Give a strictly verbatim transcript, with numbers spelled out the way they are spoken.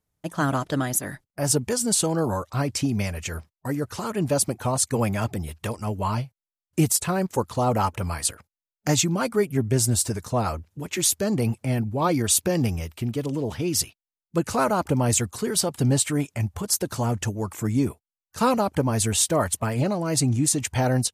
iCloud Optimizer. As a business owner or I T manager, are your cloud investment costs going up and you don't know why? It's time for Cloud Optimizer. As you migrate your business to the cloud, what you're spending and why you're spending it can get a little hazy. But Cloud Optimizer clears up the mystery and puts the cloud to work for you. Cloud Optimizer starts by analyzing usage patterns,